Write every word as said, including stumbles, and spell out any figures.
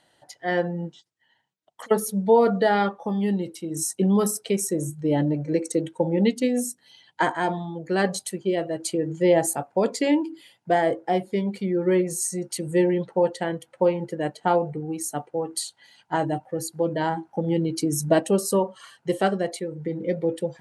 and cross-border communities, in most cases, they are neglected communities. I'm glad to hear that you're there supporting, but I think you raise it a very important point that how do we support other cross-border communities, but also the fact that you've been able to